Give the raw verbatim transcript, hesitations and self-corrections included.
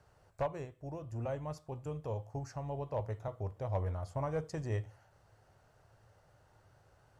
তবে পুরো জুলাই মাস পর্যন্ত খুব সম্ভবত অপেক্ষা করতে হবে না। শোনা যাচ্ছে যে